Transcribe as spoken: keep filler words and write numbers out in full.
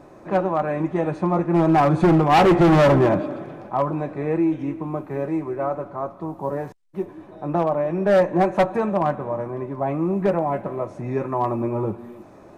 അത് പറയാം, എനിക്ക് ഇലക്ഷൻ വർക്കിന് തന്നെ ആവശ്യമുണ്ട്, മാറിയിട്ടെന്ന് പറഞ്ഞാൽ അവിടുന്ന് കയറി ജീപ്പുമ്മ കയറി വിടാതെ കാത്തു. കുറെ എന്താ പറയാ, എൻ്റെ ഞാൻ സത്യസന്ധമായിട്ട് പറയുന്നത്, എനിക്ക് ഭയങ്കരമായിട്ടുള്ള സ്വീകരണമാണ് നിങ്ങൾ